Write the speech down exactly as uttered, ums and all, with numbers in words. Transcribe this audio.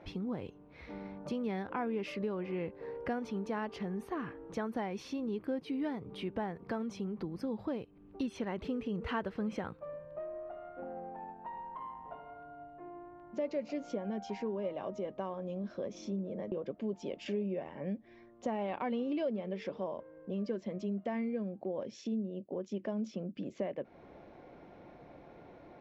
评委。今年二月十六日，钢琴家陈萨将在悉尼歌剧院举办钢琴独奏会，一起来听听他的分享。在这之前呢，其实我也了解到您和悉尼呢有着不解之缘。在二零一六年的时候，您就曾经担任过悉尼国际钢琴比赛的